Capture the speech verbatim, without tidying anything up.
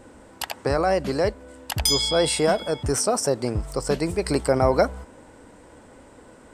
पहला है डिलीट, दूसरा है शेयर और तीसरा सेटिंग। तो सेटिंग पे क्लिक करना होगा।